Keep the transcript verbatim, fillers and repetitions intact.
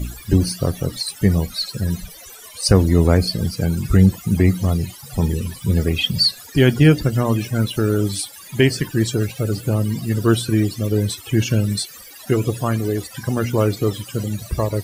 do startups, spin-offs, and sell your license and bring big money from your innovations. The idea of technology transfer is basic research that is done at universities and other institutions to be able to find ways to commercialize those and turn them into products.